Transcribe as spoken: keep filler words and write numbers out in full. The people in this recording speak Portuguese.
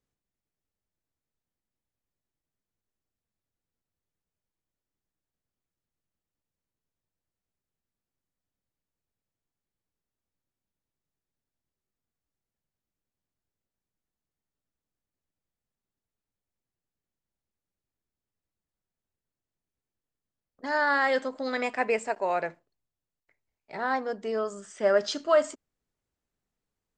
Ah, eu tô com um na minha cabeça agora. Ai, meu Deus do céu. É tipo esse.